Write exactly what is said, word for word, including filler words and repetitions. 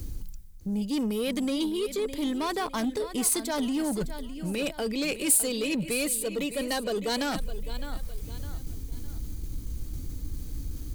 मिगी मेद नेईं ही जे फिल्मा दा अंत इस चाल्ली होग। में अगले हिस्से लेई बेसबरी कन्नै बलगा नां।